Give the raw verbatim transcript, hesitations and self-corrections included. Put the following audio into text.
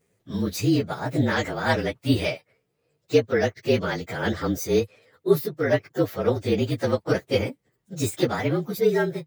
مجھے یہ بات ناگوار لگتی ہے کہ پروڈکٹ کے مالکان ہم سے اس پروڈکٹ کو فروغ دینے کی توقع رکھتے ہیں جس کے بارے میں ہم کچھ نہیں جانتے۔